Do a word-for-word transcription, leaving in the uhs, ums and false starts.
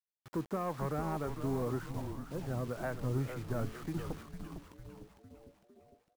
totaal verraden door Rusland. Ze hadden eigenlijk een Russisch-Duits vriendschap.